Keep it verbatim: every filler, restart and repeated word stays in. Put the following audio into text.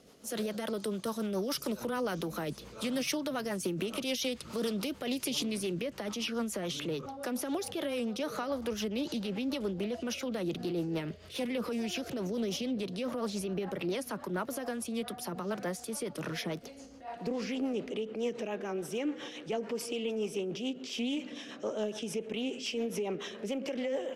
Сырьядарлы тумтығын ушқын хурала духать. Юны шулды ваганзембе керешет, вырынды полиция чинезембе тачы шығынса ішлет. Комсомольский районде халық дружины игебенде вын билек маршулда ергеленне. Херлі хойючихны вуны жин ерге хурал жезембе бірле сакуна базаган сене тупсабаларда стесе тұрышать. Дружинник ретне траганзем, ял поселение зенджи, чи хизепри чинзем. Зем терлі